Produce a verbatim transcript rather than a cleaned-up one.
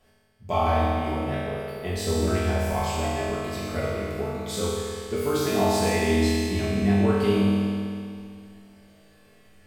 by your network. And so learning how to foster that network is incredibly important. So the first thing I'll say is, you know, networking